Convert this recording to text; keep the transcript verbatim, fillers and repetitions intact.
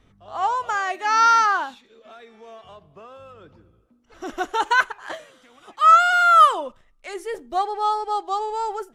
Oh my god! I want a bird. Oh! Is this bubble bubble bubble bubble? What's